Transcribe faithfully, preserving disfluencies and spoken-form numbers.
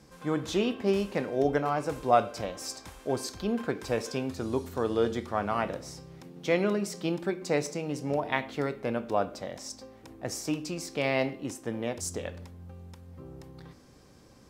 Your G P can organise a blood test or skin prick testing to look for allergic rhinitis. Generally, skin prick testing is more accurate than a blood test. A C T scan is the next step.